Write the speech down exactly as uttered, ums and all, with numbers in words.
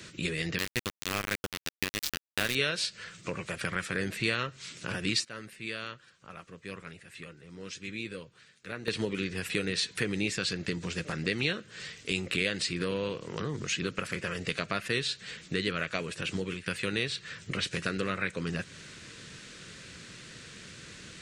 y evidentemente con todas las recomendaciones sanitarias por lo que hace referencia a la distancia, a la propia organización. Hemos vivido grandes movilizaciones feministas en tiempos de pandemia en que han sido, bueno, hemos sido perfectamente capaces de llevar a cabo estas movilizaciones respetando las recomendaciones